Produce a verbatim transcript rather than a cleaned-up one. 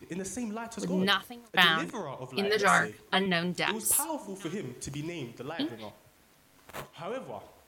in the same light as with God. Nothing around, of light, in the dark, say. unknown depths. It was powerful for him to be named the light bringer. However,